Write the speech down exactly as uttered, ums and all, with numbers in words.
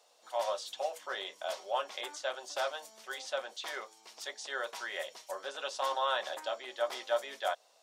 Call us toll-free at one eight seven seven, three seven two, six zero three eight or visit us online at w w w dot